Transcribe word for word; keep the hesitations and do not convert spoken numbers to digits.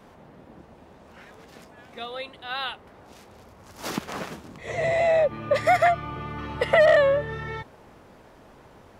Going up.